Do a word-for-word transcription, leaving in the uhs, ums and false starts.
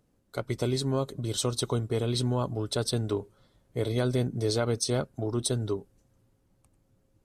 Kapitalismoak birsortzeko inperialismoa bultzatzen du, herrialdeen desjabetzea burutzen du.